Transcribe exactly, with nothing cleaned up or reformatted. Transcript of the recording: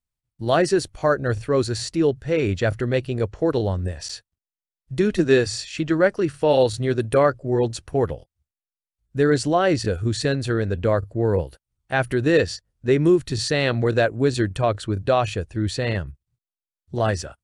Liza's partner throws a steel page after making a portal on this. Due to this, she directly falls near the Dark World's portal. There is Liza who sends her in the Dark World. After this, they move to Sam where that wizard talks with Dasha through Sam. Liza